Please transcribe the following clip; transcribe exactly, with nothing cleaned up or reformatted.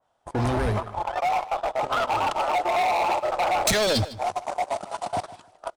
from the ring. Kill him.